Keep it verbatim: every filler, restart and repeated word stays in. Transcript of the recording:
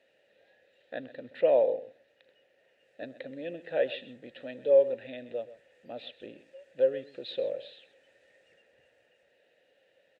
and control and communication between dog and handler must be very precise.